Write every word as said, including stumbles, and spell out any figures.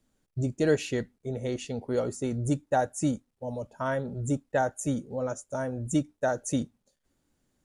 Dictatorship in Haitian Creole, you say dictati. One more time, dictati. One last time, dictati.